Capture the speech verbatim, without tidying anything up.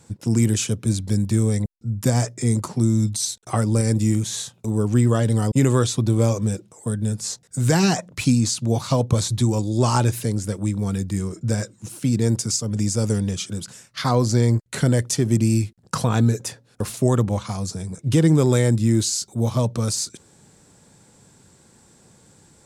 the leadership has been doing. That includes our land use. We're rewriting our universal development ordinance. That piece will help us do a lot of things that we want to do that feed into some of these other initiatives. Housing, connectivity, climate, affordable housing. Getting the land use will help us